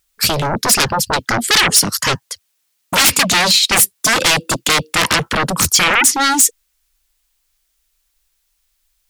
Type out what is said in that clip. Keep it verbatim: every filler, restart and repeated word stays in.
Piloten sagen es mit der verursacht hat. Wichtig ist, dass die Etikette eine Produktionsweise